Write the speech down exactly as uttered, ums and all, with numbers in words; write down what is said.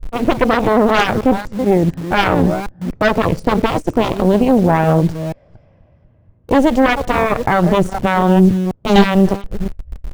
don't think about the Wilde. Dude. Um, okay, so basically, Olivia Wilde is a director of this film, and